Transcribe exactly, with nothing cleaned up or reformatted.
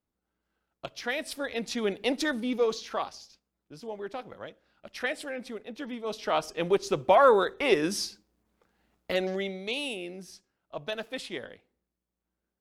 A transfer into an inter vivos trust. This is what we were talking about, right? A transfer into an inter vivos trust in which the borrower is and remains a beneficiary.